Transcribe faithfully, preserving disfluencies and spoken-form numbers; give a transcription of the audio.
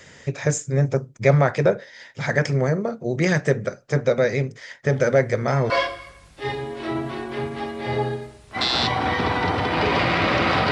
تحس ان انت تجمع كده الحاجات المهمه، وبيها تبدا تبدا بقى ايه، تبدا بقى تجمعها.